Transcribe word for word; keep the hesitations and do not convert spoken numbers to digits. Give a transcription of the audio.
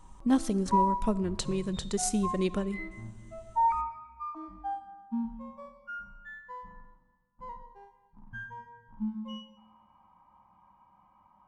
Nothing is more repugnant to me than to deceive anybody.